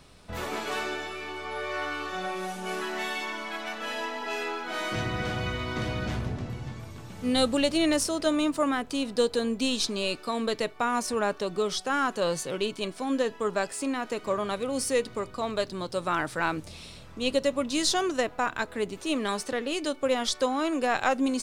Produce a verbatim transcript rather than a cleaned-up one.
Në buletinin e sotëm informativ do të ndiqni kombet e pasura të G shtatës rritin fondet për vaksinat e koronavirusit për kombet më të varfra. Mjekët e përgjithshëm dhe pa akreditim në Australi do të përjashtohen nga administrativa